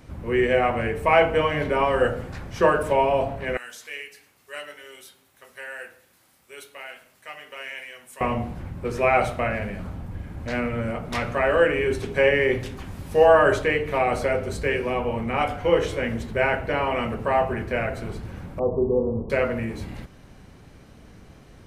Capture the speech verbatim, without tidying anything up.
We have a five billion dollar shortfall in our state revenues compared this bi coming biennium from this last biennium. And uh, my priority is to pay for our state costs at the state level and not push things back down onto property taxes like we did in the seventies